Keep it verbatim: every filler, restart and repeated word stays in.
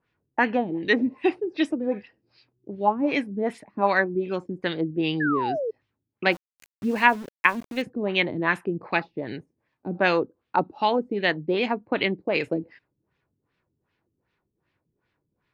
Again, this this is just something like, why is this how our legal system is being used? Like, you have activists going in and asking questions about a policy that they have put in place. Like,